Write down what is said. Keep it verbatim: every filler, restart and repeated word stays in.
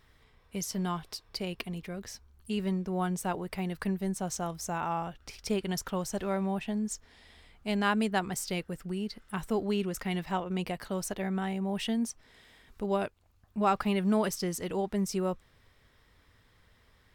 is to not take any drugs, even the ones that we kind of convince ourselves that are t- taking us closer to our emotions. And I made that mistake with weed. I thought weed was kind of helping me get closer to my emotions, but what what I've kind of noticed is it opens you up